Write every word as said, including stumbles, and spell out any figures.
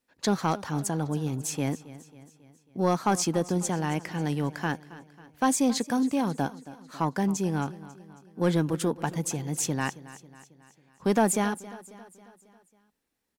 正好躺在了我眼前。我好奇地蹲下来看了又看，发现是刚掉的，好干净啊！我忍不住把它捡了起来。回到家，